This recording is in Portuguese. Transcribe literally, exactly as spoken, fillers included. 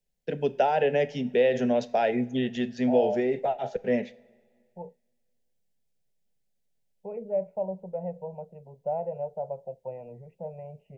tributária, né, que impede o nosso país de, de desenvolver e ir para frente. Pois é, tu falou sobre a reforma tributária, né? Eu estava acompanhando justamente